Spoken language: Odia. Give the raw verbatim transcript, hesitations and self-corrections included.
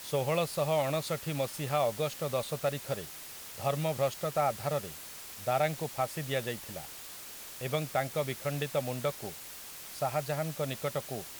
ଷୋହଳଶହ ଅଣଷଠି ମସିହା ଅଗଷ୍ଟ ଦଶ ତାରିଖରେ ଧର୍ମଭ୍ରଷ୍ଟତା ଆଧାରରେ ଦାରାଙ୍କୁ ଫାଶୀ ଦିଆଯାଇଥିଲା ଏବଂ ତାଙ୍କ ବିଖଣ୍ଡିତ ମୁଣ୍ଡକୁ ଶାହାଜାହାନ୍‌ଙ୍କ ନିକଟକୁ